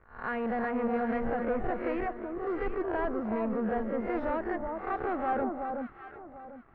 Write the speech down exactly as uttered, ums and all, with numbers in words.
Ainda na reunião desta terça-feira, os deputados membros da C C J aprovaram